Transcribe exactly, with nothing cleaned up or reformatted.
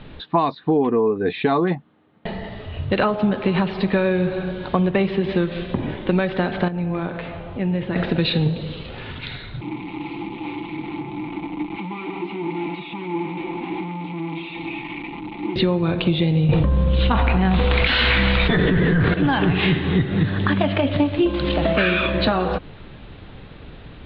Let's fast forward all of this, shall we? It ultimately has to go on the basis of the most outstanding work in this exhibition. It's your work, Eugenie. Fucking hell. No. I get to go to Saint Petersburg. Hey, Charles.